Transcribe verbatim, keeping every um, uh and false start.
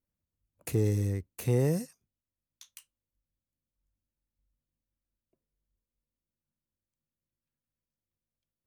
¿Qué? ¿Qué?